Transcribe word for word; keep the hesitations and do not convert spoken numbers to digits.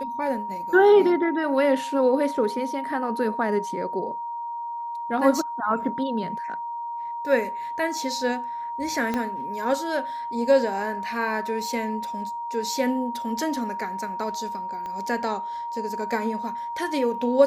最坏的那个对那，对对对，我也是，我会首先先看到最坏的结果，然后会但其想要去避免它。对，但其实你想一想，你要是一个人，他就是先从就先从正常的肝脏到脂肪肝，然后再到这个这个肝硬化，他得有多